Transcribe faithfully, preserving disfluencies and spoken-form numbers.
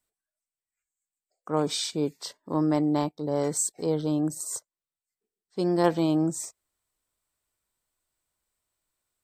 crochet woman necklace, earrings, finger rings,